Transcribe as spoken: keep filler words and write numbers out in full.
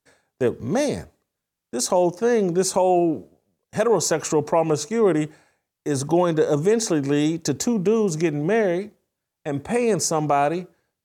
that, man, this whole thing, this whole heterosexual promiscuity is going to eventually lead to two dudes getting married and paying somebody